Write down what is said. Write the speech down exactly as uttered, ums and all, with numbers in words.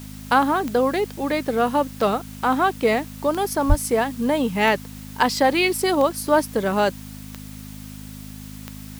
अहाँ दौड़ैत उड़ैत रहब तँ अहाँकेँ कोनो समस्या नहि होयत आ शरीर सेहो स्वस्थ रहत।